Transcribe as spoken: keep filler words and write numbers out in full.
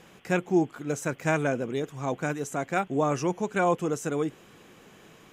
کەرکووک لەسەر کار لا دەبرێت و هاوکات ئێستاکە واژۆ کۆکراوەتەوە لەسەرەوەی